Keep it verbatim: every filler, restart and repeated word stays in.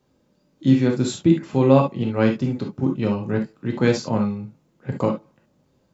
If you have to speak follow up in writing to put your re- request on record